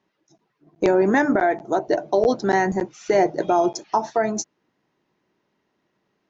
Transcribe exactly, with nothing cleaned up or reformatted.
He remembered what the old man had said about offering